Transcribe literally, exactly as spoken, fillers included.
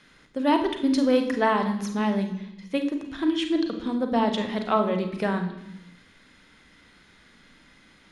The rabbit went away glad and smiling to think that the punishment upon the badger had already begun.